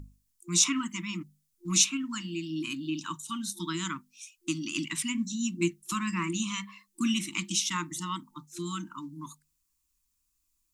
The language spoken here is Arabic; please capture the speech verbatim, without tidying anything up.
مش حلوة تمامًا، ومش حلوة لل للأطفال الصغيرة، ال الأفلام دي بيتفرّج عليها كل فئات الشعب، سواء أطفال أو مراهقين.